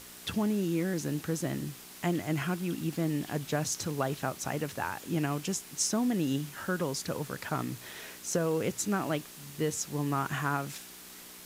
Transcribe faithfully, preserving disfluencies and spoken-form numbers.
twenty years in prison. And and how do you even adjust to life outside of that? You know, just so many hurdles to overcome. So it's not like this will not have